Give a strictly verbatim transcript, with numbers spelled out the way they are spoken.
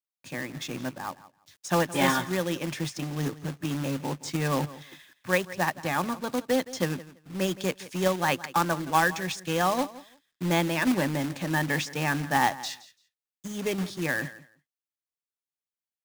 carrying shame about. So it's yeah. this really interesting loop of being able to break that down a little bit to make it feel like on a larger scale, men and women can understand that even here,